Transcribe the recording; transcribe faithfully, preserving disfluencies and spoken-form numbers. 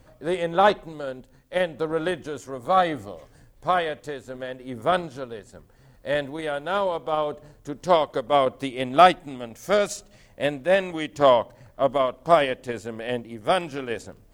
the Enlightenment and the religious revival, pietism and evangelism. And we are now about to talk about the Enlightenment first, and then we talk about pietism and evangelism.